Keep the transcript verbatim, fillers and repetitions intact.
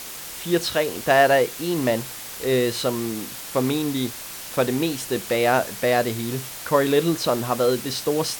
fire tre, der er der en mand, øh, som formentlig for det meste bærer, bærer det hele. Corey Littleton har været det store